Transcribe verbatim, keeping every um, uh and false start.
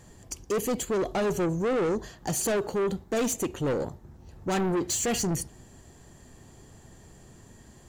if it will overrule a so-called basic law, one which threatens